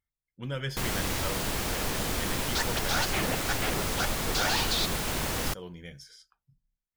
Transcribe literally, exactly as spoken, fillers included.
Una vez finalizado el equipo ganó los estadounidenses.